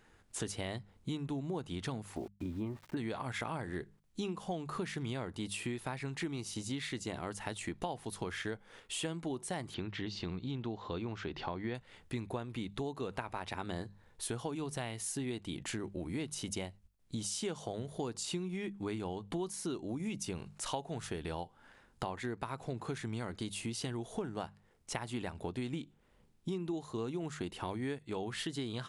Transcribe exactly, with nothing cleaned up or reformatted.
此前，印度莫迪政府已因四月二十二日印控克什米尔地区发生致命袭击事件而采取报复措施，宣布暂停执行印度核用水条约，并关闭多个大坝闸门。随后又在四月底至五月期间，以泄洪或清淤为由，多次无预警操控水流，导致巴控克什米尔地区陷入混乱，加剧两国对立。印度核用水条约由世界银行